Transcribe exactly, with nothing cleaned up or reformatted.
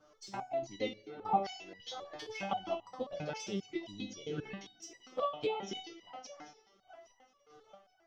其他班级的语文老师上来就是按照课本的顺序，第一节就是第一节课，第二节就是第二节。